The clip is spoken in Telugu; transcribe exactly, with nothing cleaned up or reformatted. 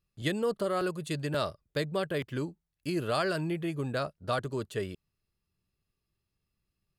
ఎన్నో తరాలకు చెందిన పెగ్మాటైట్లు ఈ రాళ్లన్నిటి గుండా దాటుకు వచ్చాయి.